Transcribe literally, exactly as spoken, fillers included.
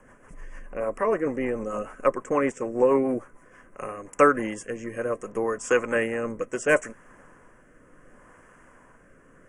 Uh, probably going to be in the upper twenties to low um, thirties as you head out the door at seven A M But this afternoon,